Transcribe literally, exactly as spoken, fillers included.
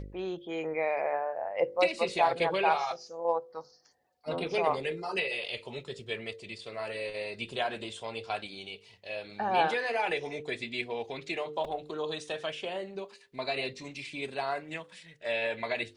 speaking eh, e poi Sì, sì, sì, portarmi anche al basso quella, sotto, non anche quella non so. è male e comunque ti permette di suonare, di creare dei suoni carini. Ehm, in Eh, generale, comunque ti dico, continua un po' con quello che stai facendo, magari aggiungici il ragno, eh, magari